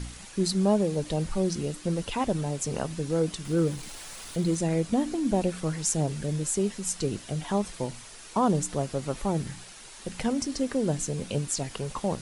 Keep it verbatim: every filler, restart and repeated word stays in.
whose mother looked on poesy as the macadamizing of the road to ruin, and desired nothing better for her son than the safe estate and healthful, honest life of a farmer, had come to take a lesson in stacking corn.